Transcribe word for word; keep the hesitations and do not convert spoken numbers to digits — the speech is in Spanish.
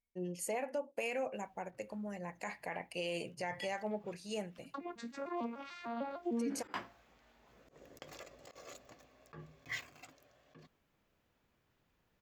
el cerdo, pero la parte como de la cáscara, que ya queda como crujiente. Chicha-